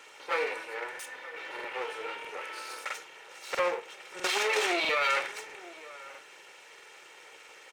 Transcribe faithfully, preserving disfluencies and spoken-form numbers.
playing here and it holds it in place. So the way we uh,